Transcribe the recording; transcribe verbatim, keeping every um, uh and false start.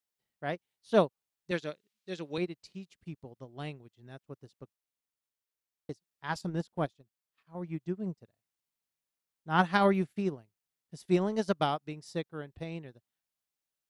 right? So there's a there's a way to teach people the language, and that's what this book is. Ask them this question: how are you doing today? Not how are you feeling, because feeling is about being sick or in pain, or the